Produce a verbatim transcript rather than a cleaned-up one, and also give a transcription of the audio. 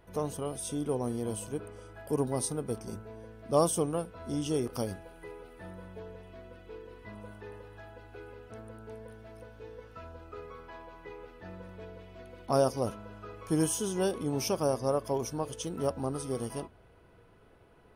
Daha sonra sihirli olan yere sürüp kurumasını bekleyin. Daha sonra iyice yıkayın. Ayaklar. Pürüzsüz ve yumuşak ayaklara kavuşmak için yapmanız gereken